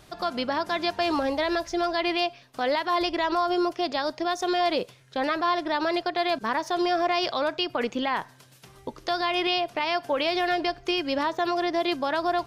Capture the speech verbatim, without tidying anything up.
विवाह कार्य महिंद्रा मैक्सिमा गाड़ी रे कल्लाबाहाली ग्राम अभिमुखे जाउथबा समय चनाबाहाल ग्राम निकट में भारसाम्य हराई ओलटी पड़िथिला। उक्त गाड़ी रे प्राय कोड़े जन व्यक्ति विवाह सामग्री धरी बरघर